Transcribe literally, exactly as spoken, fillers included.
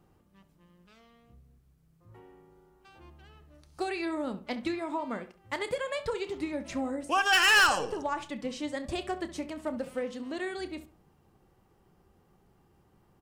Go to your room and do your homework. And I didn't I told you to do your chores? What the hell? You need to wash the dishes and take out the chicken from the fridge literally before